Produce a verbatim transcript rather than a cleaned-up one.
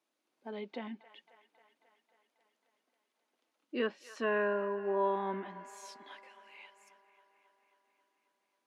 but I don't. You're so warm and snuggly.